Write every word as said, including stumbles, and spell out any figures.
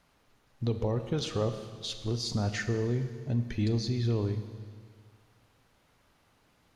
The bark is rough, splits naturally, and peels easily.